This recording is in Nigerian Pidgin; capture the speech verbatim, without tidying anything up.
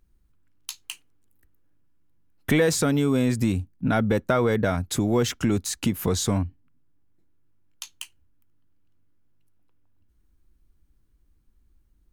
Clear sunny Wednesday na better weather to wash clothes keep for sun.